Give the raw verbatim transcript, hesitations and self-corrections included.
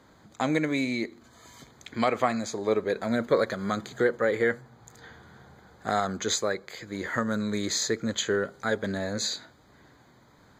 I'm going to be modifying this a little bit. I'm going to put like a monkey grip right here. Um, just like the Herman Lee signature Ibanez.